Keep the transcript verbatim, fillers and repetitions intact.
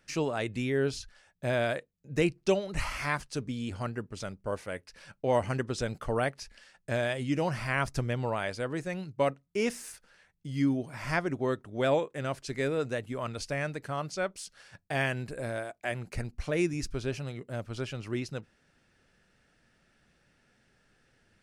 ideas, uh, they don't have to be one hundred percent perfect or one hundred percent correct. Uh, you don't have to memorize everything. But if you have it worked well enough together that you understand the concepts and uh, and can play these positioning uh, positions reasonably,